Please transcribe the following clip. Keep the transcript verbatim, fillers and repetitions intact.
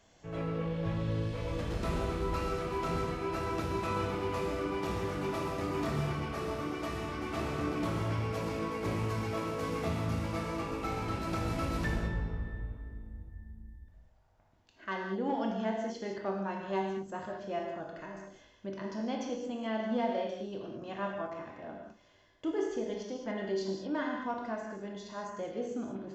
Hallo und herzlich willkommen beim Herzenssache Pferd Podcast mit Antoinette Hitzinger, Lia Welti und Mira Brockhage. Du bist hier richtig, wenn du dir schon immer einen Podcast gewünscht hast, der Wissen und